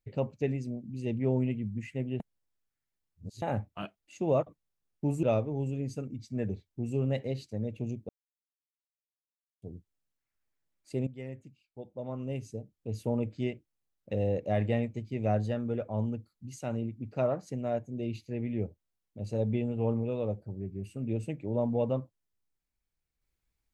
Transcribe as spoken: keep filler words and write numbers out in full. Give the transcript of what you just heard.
Kapitalizm bize bir oyunu gibi düşünebiliriz. Ha, A- şu var. Huzur abi. Huzur insanın içindedir. Huzur ne eşle ne çocukla olur. Senin genetik kodlaman neyse ve sonraki e, ergenlikteki vereceğin böyle anlık bir saniyelik bir karar senin hayatını değiştirebiliyor. Mesela birini rol model olarak kabul ediyorsun. Diyorsun ki ulan bu adam